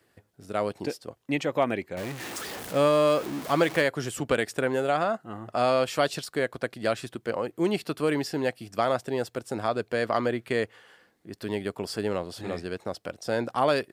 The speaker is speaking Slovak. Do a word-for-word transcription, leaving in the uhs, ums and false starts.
zdravotníctvo. To, niečo ako Amerika, hej? Uh, Amerika je akože super extrémne drahá. Uh, Švajčiarsko je ako taký ďalší stupeň. U nich to tvorí, myslím, nejakých dvanásť až trinásť percent há dé pé. V Amerike je to niekde okolo sedemnásť, osemnásť, devätnásť percent. Ale